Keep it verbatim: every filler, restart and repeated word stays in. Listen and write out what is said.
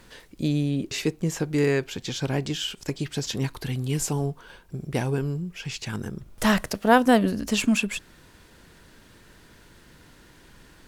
I świetnie sobie przecież radzisz w takich przestrzeniach, które nie są białym sześcianem. Tak, to prawda. Też muszę przy...